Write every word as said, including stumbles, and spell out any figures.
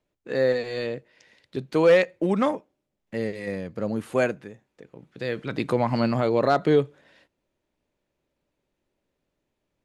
Eh, yo tuve uno, eh, pero muy fuerte. Te, te platico más o menos algo rápido.